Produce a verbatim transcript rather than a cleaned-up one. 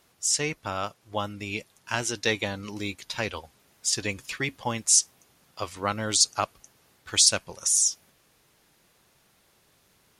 Saipa won the Azadegan League title, sitting three points of runners-up Persepolis.